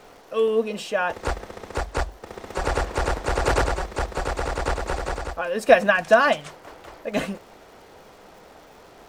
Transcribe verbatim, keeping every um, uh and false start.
Oh, getting shot. Oh, this guy's not dying. That guy...